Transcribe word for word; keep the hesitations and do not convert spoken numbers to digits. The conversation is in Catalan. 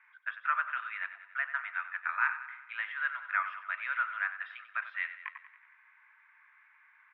Es troba traduïda completament al català i l'ajuda en un grau superior al noranta-cinc per cent.